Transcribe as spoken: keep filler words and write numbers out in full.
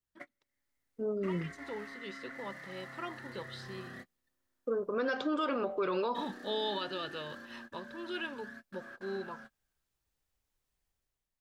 음. 진짜 올 수도 있을 것 같아. 풀한 포기 없이. 그러니까 맨날 통조림 먹고 이런 거? 어, 맞아, 맞아. 막 통조림 먹, 먹고, 막